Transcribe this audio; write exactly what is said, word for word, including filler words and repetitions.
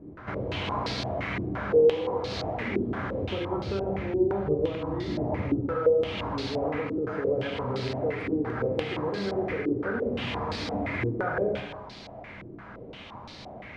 परिवर्तन